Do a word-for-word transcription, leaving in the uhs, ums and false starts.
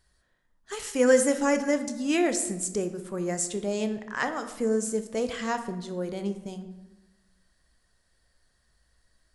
I feel as if I'd lived years since day before yesterday, and I don't feel as if they'd half enjoyed anything.